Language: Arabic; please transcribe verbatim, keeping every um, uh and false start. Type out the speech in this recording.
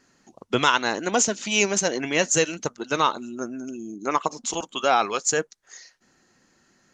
بمعنى ان مثلا في مثلا انميات زي اللي انت اللي انا اللي انا حاطط صورته ده على الواتساب.